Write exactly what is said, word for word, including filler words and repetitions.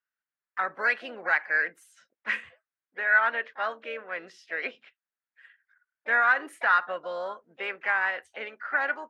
are breaking records. They're on a twelve-game win streak. They're unstoppable. They've got an incredible